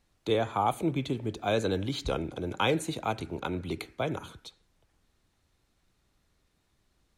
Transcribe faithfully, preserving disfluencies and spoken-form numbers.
Der Hafen bietet mit all seinen Lichtern einen einzigartigen Anblick bei Nacht.